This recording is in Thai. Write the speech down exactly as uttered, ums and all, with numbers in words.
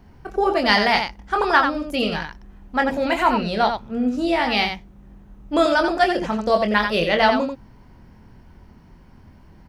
ถ้าพูดไปงั้นแหละถ้ามึงรักมึงจริงอ่ะมันคงไม่ทำอย่างนี้หรอกมึงเฮี้ยไงมึงแล้วมึงก็หยุดทำตัวเป็นนางเอกได้แล้วมึง